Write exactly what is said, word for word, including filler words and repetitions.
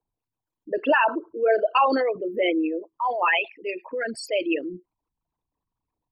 The club were the owner of the venue, unlike their current stadium.